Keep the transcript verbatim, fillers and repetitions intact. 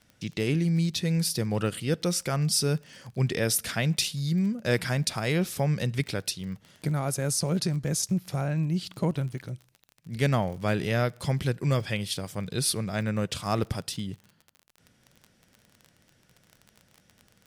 die Daily Meetings, der moderiert das Ganze und er ist kein Team, äh, kein Teil vom Entwicklerteam. Genau, also er sollte im besten Fall nicht Code entwickeln. Genau, weil er komplett unabhängig davon ist und eine neutrale Partie.